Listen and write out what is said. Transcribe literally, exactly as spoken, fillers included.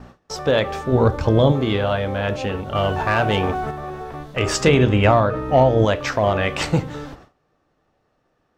Aspect for Columbia, I imagine, of having a state-of-the-art, all electronic